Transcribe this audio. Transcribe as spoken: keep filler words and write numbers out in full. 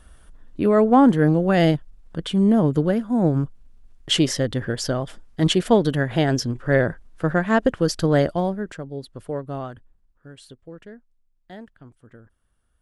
"You are wandering away, but you know the way home," she said to herself, and she folded her hands in prayer, for her habit was to lay all her troubles before God, her supporter and comforter.